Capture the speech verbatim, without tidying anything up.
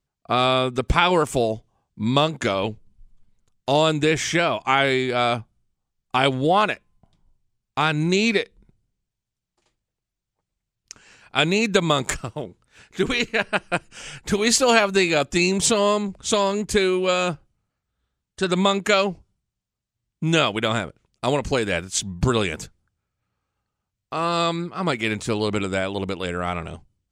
uh, the powerful Munko on this show. I uh, I want it. I need it. I need the Munko. Do we uh, do we still have the uh, theme song song to uh, to the Munko? No, we don't have it. I want to play that. It's brilliant. Um, I might get into a little bit of that a little bit later. I don't know.